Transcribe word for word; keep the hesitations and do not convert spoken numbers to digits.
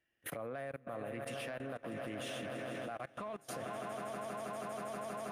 Fra l'erba, la reticella coi pesci, la raccolse